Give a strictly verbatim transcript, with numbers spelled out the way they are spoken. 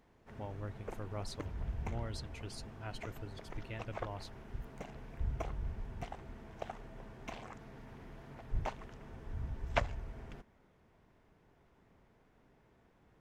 While working for Russell, Moore's interest in astrophysics began to blossom.